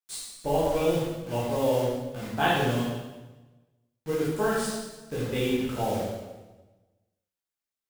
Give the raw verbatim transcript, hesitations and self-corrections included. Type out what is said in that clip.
Bothwell, Bothwell, and Badenoch were the first that they called.